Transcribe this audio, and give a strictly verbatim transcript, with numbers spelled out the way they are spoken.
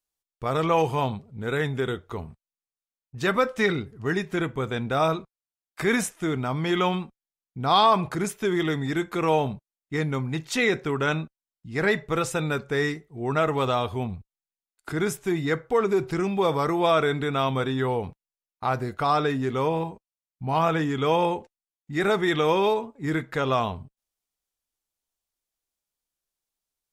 பரலோகம் நிறைந்திருக்கும். ஜெபத்தில் விழித்திருப்பதென்றால் கிறிஸ்து நம்மிலும் நாம் கிறிஸ்துவிலும் இருக்கிறோம் என்னும் நிச்சயத்துடன் இறை பிரசன்னத்தை உணர்வதாகும். கிறிஸ்து எப்பொழுது திரும்ப வருவார் என்று நாம் அறியோம். அது காலையிலோ மாலையிலோ இரவிலோ இருக்கலாம்.